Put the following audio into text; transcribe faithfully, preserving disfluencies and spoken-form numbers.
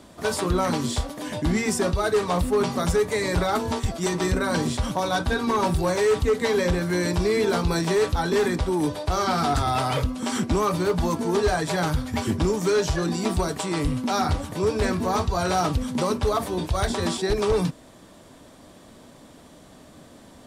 Solange, oui c'est pas de ma faute parce qu'un rap il dérange. On l'a tellement envoyé que quand il est revenu il a mangé aller-retour. Ah, nous on veut beaucoup d'argent, nous veut jolie voiture. Ah, nous n'aime pas parler, donc toi faut pas chercher nous.